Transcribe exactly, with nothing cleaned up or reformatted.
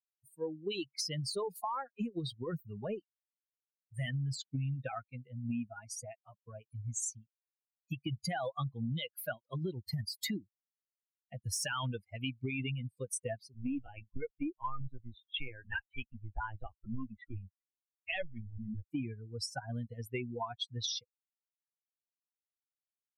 for weeks, and so far it was worth the wait. Then the screen darkened and Levi sat upright in his seat. He could tell Uncle Nick felt a little tense too. At the sound of heavy breathing and footsteps, Levi gripped the arms of his chair, not taking his eyes off the movie screen. Everyone in the theater was silent as they watched the show.